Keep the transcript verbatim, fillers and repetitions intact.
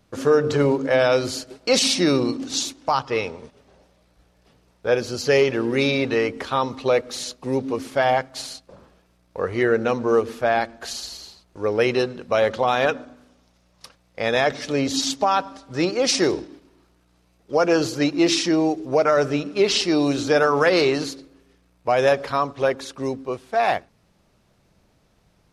referred to as issue spotting. That is to say, to read a complex group of facts or hear a number of facts related by a client and actually spot the issue. What is the issue? What are the issues that are raised by that complex group of facts?